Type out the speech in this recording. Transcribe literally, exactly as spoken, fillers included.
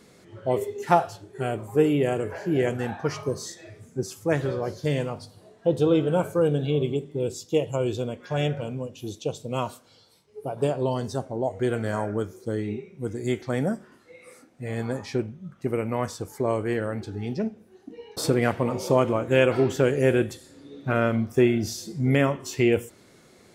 I've cut a V out of here and then pushed this as flat as I can. I've had to leave enough room in here to get the scat hose and a clamp in, which is just enough, but that lines up a lot better now with the, with the air cleaner, and that should give it a nicer flow of air into the engine. Sitting up on its side like that, I've also added um, these mounts here.